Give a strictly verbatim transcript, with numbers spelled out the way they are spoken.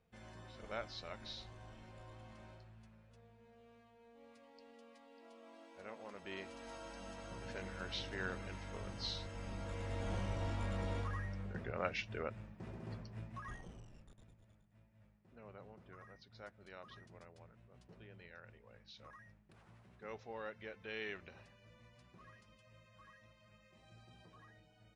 So that sucks. I don't want to be within her sphere of influence. There we go, that should do it. No, that won't do it. That's exactly the opposite of what I wanted, but we'll be in the air anyway, so... Go for it, get Daved.